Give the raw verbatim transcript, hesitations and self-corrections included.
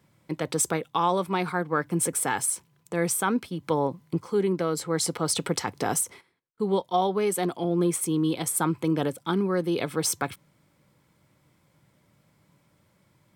and that despite all of my hard work and success, there are some people, including those who are supposed to protect us, who will always and only see me as something that is unworthy of respect.